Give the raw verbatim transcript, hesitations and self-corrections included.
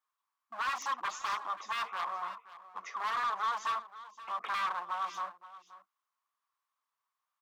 Wezen bestaat uit twee vormen, het gewone wezen en klare wezen.